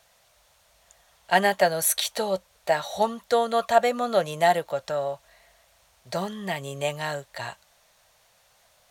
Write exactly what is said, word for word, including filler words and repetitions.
あなたの透き通った本当の食べ物になることをどんなに願うか。